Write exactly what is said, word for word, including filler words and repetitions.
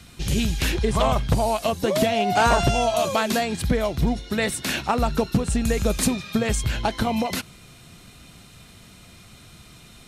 He is huh. a part of the gang, uh. a part of my name spelled ruthless. I like a pussy nigga toothless. I come up